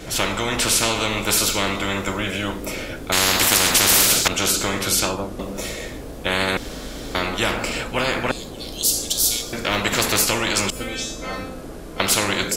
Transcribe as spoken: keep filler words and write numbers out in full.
So I'm going to sell them. This is why I'm doing the review, um, because I just, I'm just going to sell them. And um, yeah, what I what I um, because the story isn't finished. Um, I'm sorry, it's